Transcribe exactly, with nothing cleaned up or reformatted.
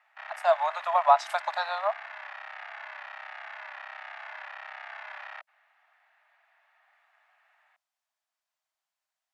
আচ্ছা বন্ধু, তোমার বাসাটা কোথায় জানো?